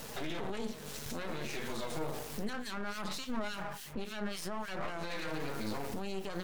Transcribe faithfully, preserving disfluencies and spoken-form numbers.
Oui. Oui. Oui, oui. Chez vos enfants? Non, non, non, chez moi. Il a ma maison là-bas. Ah, vous avez gardé votre maison? Oui, gardé